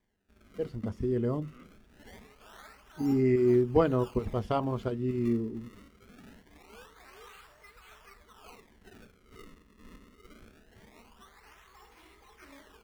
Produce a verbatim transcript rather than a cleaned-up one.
en Castilla y León. Y bueno, pues pasamos allí.